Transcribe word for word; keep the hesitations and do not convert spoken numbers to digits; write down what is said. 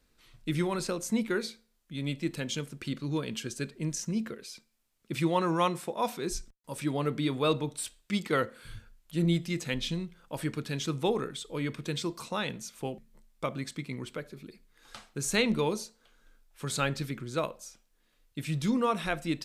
If you want to sell sneakers, you need the attention of the people who are interested in sneakers. If you want to run for office, or if you want to be a well-booked speaker, you need the attention of your potential voters or your potential clients for public speaking, respectively. The same goes for scientific results. If you do not have the